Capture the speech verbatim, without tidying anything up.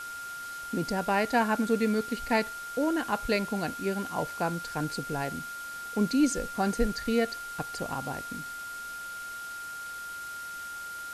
Mitarbeiter haben so die Möglichkeit, ohne Ablenkung an ihren Aufgaben dran zu bleiben und diese konzentriert abzuarbeiten.